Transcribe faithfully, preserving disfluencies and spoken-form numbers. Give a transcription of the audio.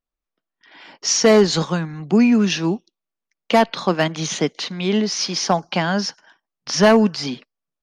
seize rue Mbouyoujou, quatre-vingt-dix-sept mille six cent quinze Dzaoudzi